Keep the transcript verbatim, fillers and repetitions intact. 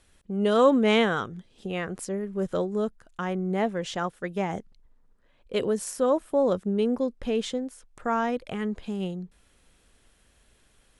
"No, ma'am," he answered, with a look I never shall forget. It was so full of mingled patience, pride, and pain.